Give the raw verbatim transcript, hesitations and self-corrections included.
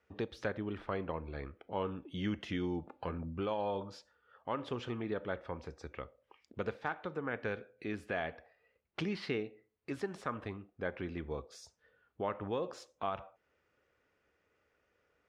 tips that you will find online, on YouTube, on blogs, on social media platforms, et cetera. But the fact of the matter is that cliche isn't something that really works. What works are